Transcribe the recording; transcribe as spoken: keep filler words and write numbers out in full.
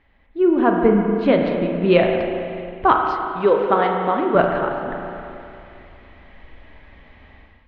You have been gently reared, but you'll find my work hard enough.